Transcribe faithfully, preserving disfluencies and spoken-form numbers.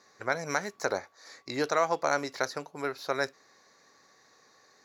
hermana es maestra y yo trabajo para administración con personas.